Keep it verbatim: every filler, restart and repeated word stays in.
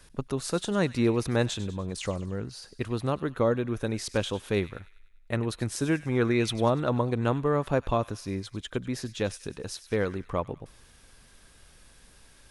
But though such an idea was mentioned among astronomers, it was not regarded with any special favor, and was considered merely as one among a number of hypotheses which could be suggested as fairly probable.